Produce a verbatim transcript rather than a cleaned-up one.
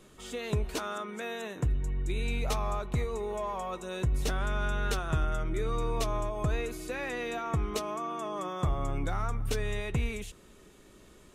In common, we argue all the time. You always say I'm wrong. I'm pretty sure